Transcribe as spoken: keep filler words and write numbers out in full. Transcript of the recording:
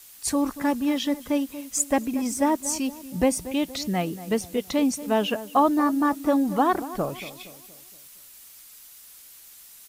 Córka bierze tej stabilizacji bezpiecznej, bezpieczeństwa, że ona ma tę wartość.